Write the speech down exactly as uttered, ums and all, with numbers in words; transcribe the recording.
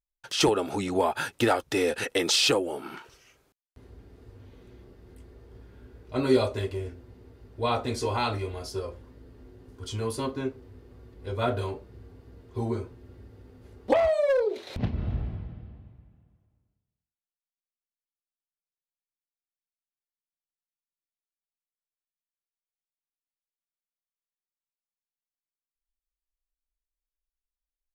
Show them who you are. Get out there and show them. I know y'all thinking, why I think so highly of myself. But you know something? If I don't, who will? Woo!